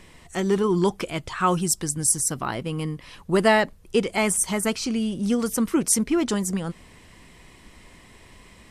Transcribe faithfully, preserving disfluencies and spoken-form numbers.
a little look at how his business is surviving and whether it has, has actually yielded some fruit. Simphiwe joins me on